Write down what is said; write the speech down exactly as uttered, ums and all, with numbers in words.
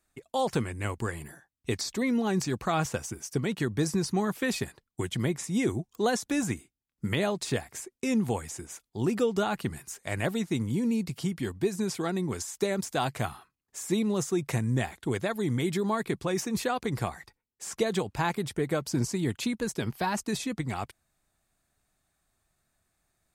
The ultimate no-brainer. It streamlines your processes to make your business more efficient, which makes you less busy. Mail checks, invoices, legal documents, and everything you need to keep your business running with Stamps dot com. Seamlessly connect with every major marketplace and shopping cart. Schedule package pickups and see your cheapest and fastest shipping options.